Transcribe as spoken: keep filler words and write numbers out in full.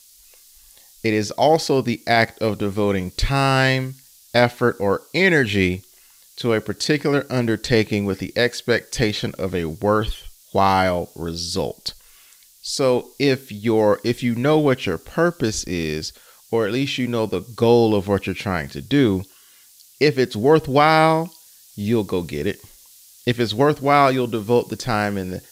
It is also the act of devoting time, effort, or energy to a particular undertaking with the expectation of a worthwhile result. So if you're, if you know what your purpose is, or at least you know the goal of what you're trying to do, if it's worthwhile, you'll go get it. If it's worthwhile, you'll devote the time and the